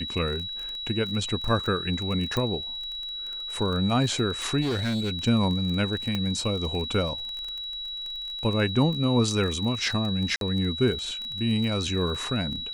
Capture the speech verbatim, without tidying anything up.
declared, to get Mister Parker into any trouble, for a nicer, freer-handed gentleman never came inside the hotel. But I don't know as there's much harm in showing you this, being as you're a friend.